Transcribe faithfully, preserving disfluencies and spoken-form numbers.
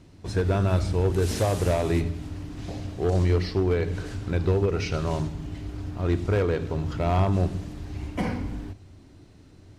se danas ovdje sabrali u ovom još uvijek nedovršenom, ali prelepom hramu,